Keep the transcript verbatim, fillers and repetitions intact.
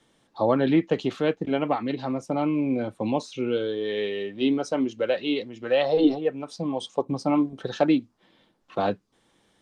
هو أنا ليه التكييفات اللي أنا باعملها مثلًا في مصر آه، ليه مثلًا مش بالاقي مش بالاقيها هي، هي بنفس المواصفات مثلًا في الخليج؟ ف